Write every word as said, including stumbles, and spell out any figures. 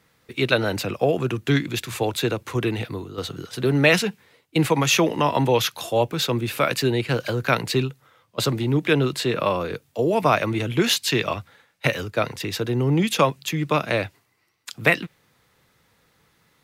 et eller andet antal år vil du dø, hvis du fortsætter på den her måde, og så videre. Så det er jo en masse informationer om vores kroppe, som vi før i tiden ikke havde adgang til, og som vi nu bliver nødt til at overveje, om vi har lyst til at have adgang til. Så det er nogle nye typer af valg.